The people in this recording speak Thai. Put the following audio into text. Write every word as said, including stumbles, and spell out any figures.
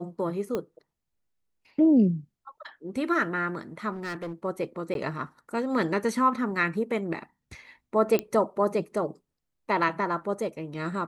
งตัวที่สุดอืมที่ผ่านมาเหมือนทำงานเป็นโปรเจกต์โปรเจกต์อะค่ะก็เหมือนน่าจะชอบทำงานที่เป็นแบบโปรเจกต์จบโปรเจกต์จบแต่ละแต่ละโปรเจกต์อย่างเงี้ยค่ะ